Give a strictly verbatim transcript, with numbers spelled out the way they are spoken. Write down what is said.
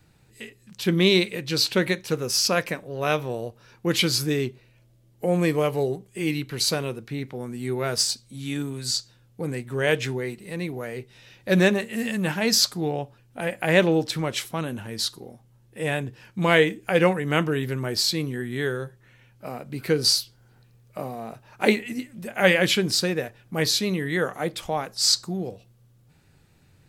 it, to me, it just took it to the second level, which is the only level eighty percent of the people in the U S use when they graduate anyway. And then in high school, I, I had a little too much fun in high school. And my I don't remember even my senior year uh, because uh, I, I I shouldn't say that. My senior year, I taught school.